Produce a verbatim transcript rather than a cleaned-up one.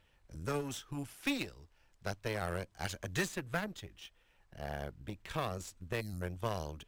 those who feel that they are at a disadvantage uh, because they are involved